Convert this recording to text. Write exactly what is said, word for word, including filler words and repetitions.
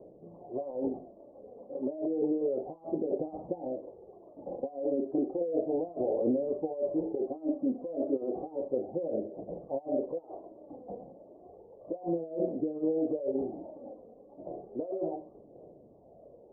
line right in near the top of the top tank, while it controls the level and therefore keeps a constant pressure, a constant head on the crop. From there, there is a another